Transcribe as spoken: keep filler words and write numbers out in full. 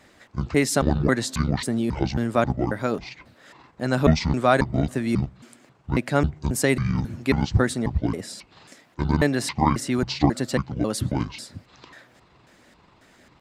in case someone more distinguished than you invited their host, and the host invited both of you. They come and say to you, give this person your place. And in disgrace, he would start to take the lowest place.